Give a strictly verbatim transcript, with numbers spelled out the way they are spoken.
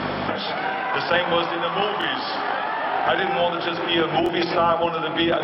The same was in the movies. I didn't want to just be a movie star, I wanted to be a